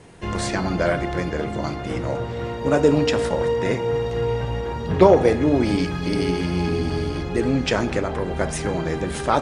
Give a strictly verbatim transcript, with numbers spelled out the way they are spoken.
Possiamo andare a riprendere il volantino. Una denuncia forte, dove lui eh, denuncia anche la provocazione del fatto